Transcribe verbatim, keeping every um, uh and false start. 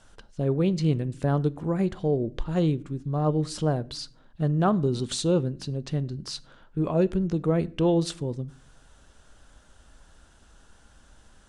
They went in and found a great hall paved with marble slabs, and numbers of servants in attendance, who opened the great doors for them.